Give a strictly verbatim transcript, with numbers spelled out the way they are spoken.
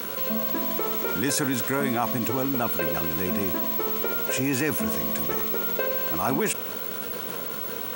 Lissa is growing up into a lovely young lady. She is everything to me, and I wish...